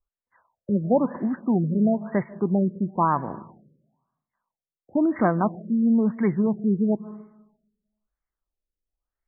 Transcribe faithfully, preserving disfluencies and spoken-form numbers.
uwzględnić úsluh přestudnoucí kávou. Přemýšlel nad tím, jestli žije svůj život